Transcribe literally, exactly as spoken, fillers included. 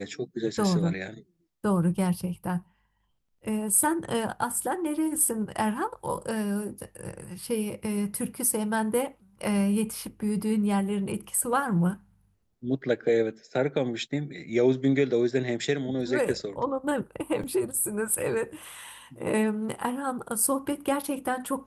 Ya çok güzel sesi var Doğru, yani. doğru gerçekten. Ee, sen e, aslen nerelisin Erhan? O e, e, şey e, türkü sevmende e, yetişip büyüdüğün yerlerin etkisi var mı? Mutlaka evet. Sarıkamışlıyım. Yavuz Bingöl de o yüzden hemşerim, onu Değil özellikle mi? sordum. Onunla hemşerisiniz, evet. Ee, Erhan, sohbet gerçekten çok